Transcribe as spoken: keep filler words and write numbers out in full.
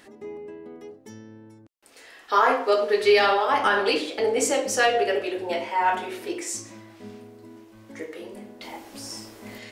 Hi, welcome to G I Y. I'm Lish, and in this episode we're going to be looking at how to fix dripping taps.